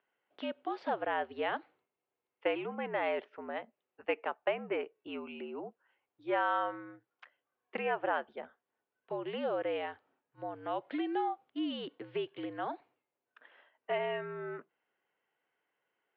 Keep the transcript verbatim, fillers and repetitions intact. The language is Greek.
Και πόσα βράδια? Θέλουμε να έρθουμε δεκαπέντε Ιουλίου για τρία βράδια. Πολύ ωραία. Μονόκλινο ή δίκλινο? Ε,